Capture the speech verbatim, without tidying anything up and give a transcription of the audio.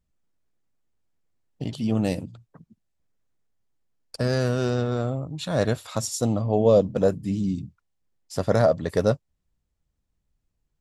اليونان. أه مش عارف، حاسس ان هو البلد دي سافرها قبل كده.